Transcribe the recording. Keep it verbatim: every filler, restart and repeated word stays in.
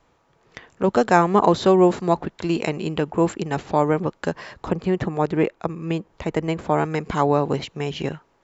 local governments also rose more quickly and in the growth in foreign workers continued to moderate amid tightening foreign manpower measures